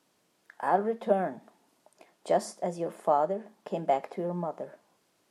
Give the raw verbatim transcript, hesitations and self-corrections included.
I'll return, just as your father came back to your mother.